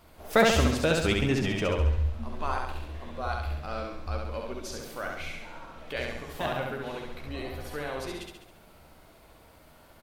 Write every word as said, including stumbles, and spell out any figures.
Fresh from his first week in his new job. I'm back. I'm back. Um, I, I wouldn't say fresh. Getting up at five every morning, commuting for three hours each.